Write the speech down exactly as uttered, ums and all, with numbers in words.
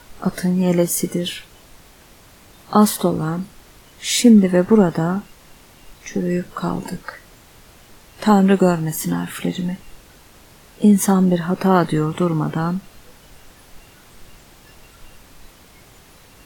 atın yelesidir. Ast olan şimdi ve burada çürüyüp kaldık. Tanrı görmesin harflerimi. İnsan bir hata diyor durmadan.